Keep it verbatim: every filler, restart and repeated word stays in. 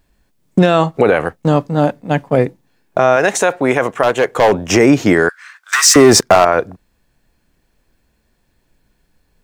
No. Whatever. Nope, not, not quite. Uh, next up, we have a project called J Here. This is... Uh,